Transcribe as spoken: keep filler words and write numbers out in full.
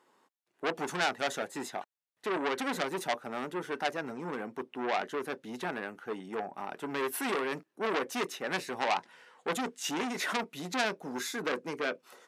我补充两条小技巧。这个我这个小技巧可能就是大家能用的人不多啊，只有在 B 站的人可以用啊。就每次有人问我借钱的时候啊，我就截一张 B 站股市的那个